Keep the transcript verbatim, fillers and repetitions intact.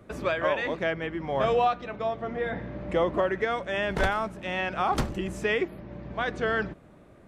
This way, ready? Oh, okay, maybe more. No walking, I'm going from here. Go, Carter, go, and bounce, and up. He's safe. My turn.